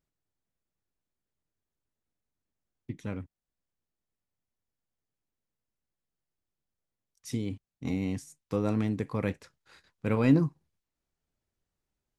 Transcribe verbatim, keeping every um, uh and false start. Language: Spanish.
Sí, claro. Sí, es totalmente correcto. Pero bueno,